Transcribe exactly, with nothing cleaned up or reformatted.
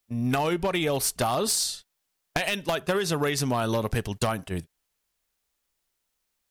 nobody else does. And, and like, there is a reason why a lot of people don't do this.